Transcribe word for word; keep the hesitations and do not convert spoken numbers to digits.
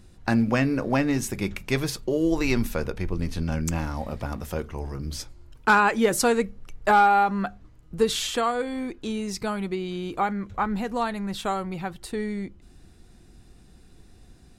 And when when is the gig? Give us all the info that people need to know now about the Folklore Rooms. Uh, yeah, so the um, the show is going to be... I'm I'm headlining the show, and we have two